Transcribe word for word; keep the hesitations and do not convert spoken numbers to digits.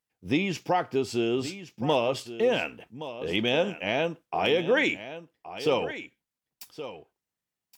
These practices, These practices must end. Must Amen. End. And I agree. And I so, agree. So,